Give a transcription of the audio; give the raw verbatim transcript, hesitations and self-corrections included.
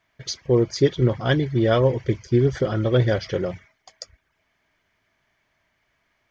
Epps produzierte noch einige Jahre Objektive für andere Hersteller.